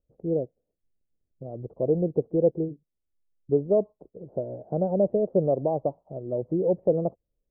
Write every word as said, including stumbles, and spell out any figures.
تفكيرك. بتقارني بتفكيرك ليه؟ بالظبط. فانا انا شايف ان اربعه صح. لو في اوبشن ان انا